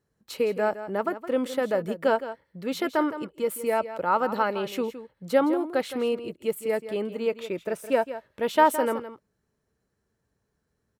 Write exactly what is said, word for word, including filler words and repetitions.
छेद नवत्रिंशदधिक द्विशतं इत्यस्य प्रावधानेषु जम्मू कश्मीर् इत्यस्य केन्द्रीयक्षेत्रस्य प्रशासनम्